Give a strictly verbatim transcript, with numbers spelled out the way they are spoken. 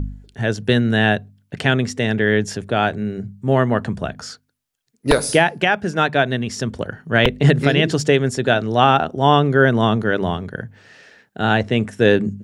has been that accounting standards have gotten more and more complex. Yes. Ga- GAAP has not gotten any simpler, right? And mm-hmm. financial statements have gotten lo- longer and longer and longer. Uh, I think the